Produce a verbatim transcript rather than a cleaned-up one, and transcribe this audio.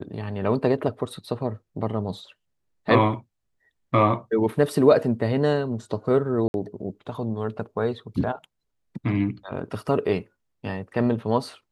يعني لو انت جات لك فرصة سفر بره مصر، حلو، اه. اه. وفي نفس الوقت انت هنا مستقر و- وبتاخد مرتب كويس وبتاع، مم. آه، تختار ايه؟ يعني تكمل في مصر